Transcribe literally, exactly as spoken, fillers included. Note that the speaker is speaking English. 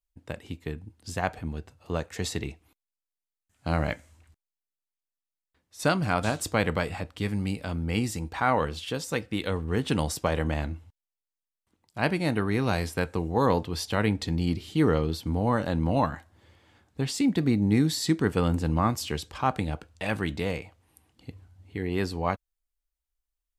that he could zap him with electricity. All right. Somehow that spider bite had given me amazing powers, just like the original Spider-Man. I began to realize that the world was starting to need heroes more and more. There seemed to be new supervillains and monsters popping up every day. Here he is watching.